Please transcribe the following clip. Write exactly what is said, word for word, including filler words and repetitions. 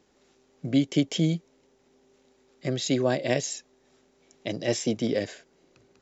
B T T M C Y S and S C D F